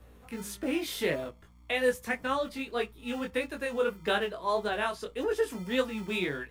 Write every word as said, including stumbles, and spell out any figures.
fucking spaceship. And its technology, like, you would think that they would have gutted all that out. So it was just really weird.